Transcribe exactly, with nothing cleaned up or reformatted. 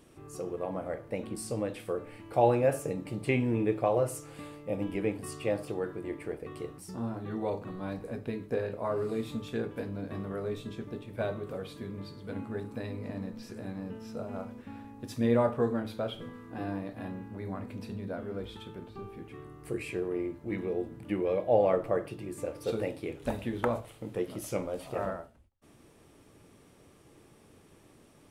So with all my heart, thank you so much for calling us and continuing to call us and then giving us a chance to work with your terrific kids. Uh, you're welcome. I, I think that our relationship and the, and the relationship that you've had with our students has been a great thing, and it's and it's uh, it's made our program special, and, and we want to continue that relationship into the future. For sure, we, we will do a, all our part to do so, so, so thank you. Thank you as well. Thank you so much. All right.